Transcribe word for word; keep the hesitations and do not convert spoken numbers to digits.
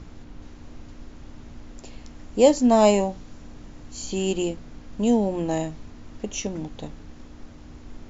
я знаю сири не умная почему то